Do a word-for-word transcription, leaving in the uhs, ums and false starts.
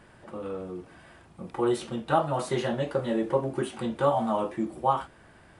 Euh, pour les sprinters, mais on ne sait jamais, comme il n'y avait pas beaucoup de sprinters, on aurait pu croire